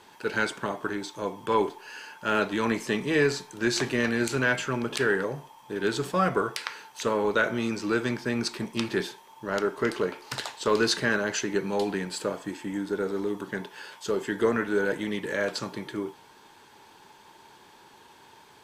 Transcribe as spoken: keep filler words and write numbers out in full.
that has properties of both. Uh, the only thing is, this again is a natural material. It is a fiber, so that means living things can eat it rather quickly. So this can actually get moldy and stuff if you use it as a lubricant. So if you're going to do that, you need to add something to it.